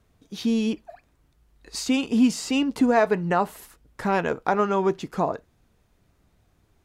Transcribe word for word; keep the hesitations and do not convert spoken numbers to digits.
he, see, he seemed to have enough kind of, I don't know what you call it,